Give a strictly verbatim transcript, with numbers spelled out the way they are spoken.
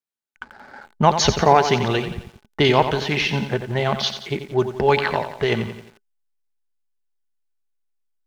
Not surprisingly, the opposition announced it would boycott them.